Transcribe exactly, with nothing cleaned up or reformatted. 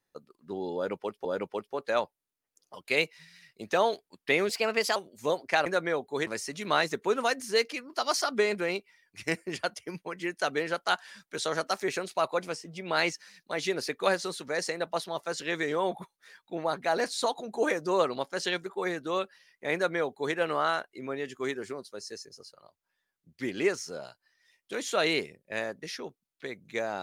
do aeroporto para o aeroporto para o hotel, ok? Então, tem um esquema especial. Vamos, cara, ainda, meu, corrida vai ser demais. Depois não vai dizer que não estava sabendo, hein? Já tem um monte de gente sabendo, já tá, o pessoal já tá fechando os pacotes, vai ser demais. Imagina, você corre a São Silvestre, ainda passa uma festa de Réveillon com, com uma galera só com corredor, uma festa de corredor, e ainda, meu, corrida no ar e mania de corrida juntos, vai ser sensacional. Beleza? Então é isso aí. É, deixa eu pegar...